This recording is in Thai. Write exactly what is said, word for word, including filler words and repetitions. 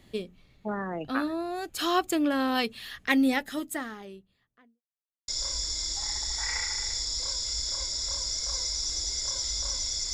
ใช่อ๋อค่ะชอบจังเลยอันเนี้ยเข้าใจอัน